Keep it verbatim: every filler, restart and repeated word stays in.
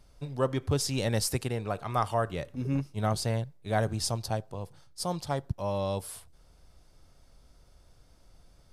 rub your pussy and then stick it in. Like, I'm not hard yet. Mm-hmm. You know what I'm saying? It got to be some type of, some type of